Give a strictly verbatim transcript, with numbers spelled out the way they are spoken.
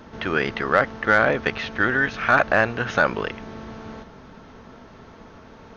to a direct drive extruder's hot end assembly.